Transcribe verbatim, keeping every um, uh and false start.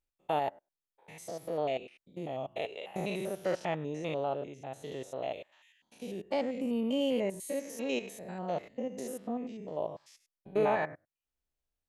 But I still feel like, you know, I, I think it's the first time using a lot of these messages. So like, do everything you need in six weeks, and I'm like, this is some people. Yeah.